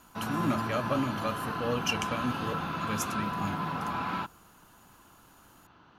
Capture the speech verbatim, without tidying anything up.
nach Japan und trat für All Japan Pro Wrestling ein.